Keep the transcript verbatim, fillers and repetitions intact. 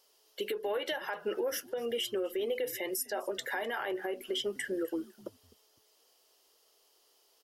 Die Gebäude hatten ursprünglich nur wenige Fenster und keine einheitlichen Türen.